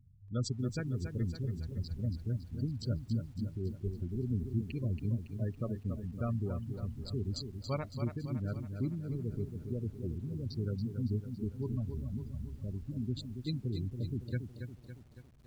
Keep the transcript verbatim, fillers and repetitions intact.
La secretaria de prensa de la Casa Blanca, Jen Psaki, dijo posteriormente que Biden ha estado consultando a sus asesores para determinar qué número de refugiados podría ser admitido de forma de Estados Unidos entre esta fecha